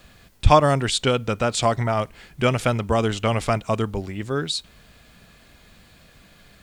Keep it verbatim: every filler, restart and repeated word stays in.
taught or understood that that's talking about don't offend the brothers, don't offend other believers.